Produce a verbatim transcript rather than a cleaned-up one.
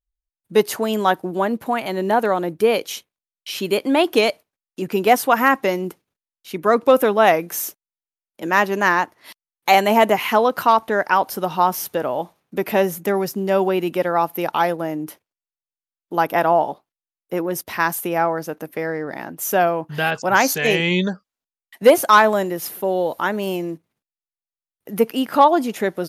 between like one point and another on a ditch. She didn't make it. You can guess what happened. She broke both her legs. Imagine that. And they had to helicopter out to the hospital because there was no way to get her off the island, like, at all. It was past the hours that the ferry ran. So that's when insane. I say this island is full, I mean, the ecology trip was